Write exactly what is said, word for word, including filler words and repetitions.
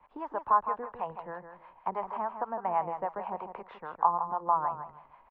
He is a popular painter, and as handsome a man as ever had a picture on the line.